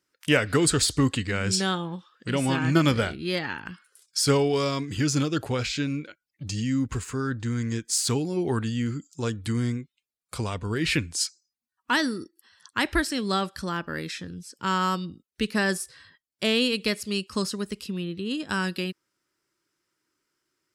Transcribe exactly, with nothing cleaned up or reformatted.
Yeah, ghosts are spooky, guys. No. We don't exactly. want none of that. Yeah. So um, here's another question. Do you prefer doing it solo or do you like doing collaborations? I, I personally love collaborations um, because A, it gets me closer with the community. Uh, getting